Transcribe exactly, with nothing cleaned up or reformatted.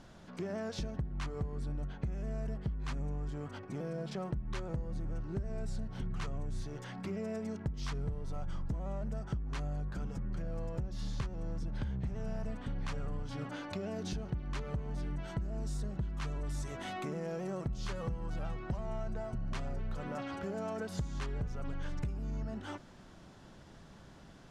Get your girls in the head and heels you. Get your girls, even listen closely. Give you chills, I wonder what color pill this is. Head and heels you. Get your girls, even listen closely. Give you chills, I wonder what color pill this is. I've been scheming.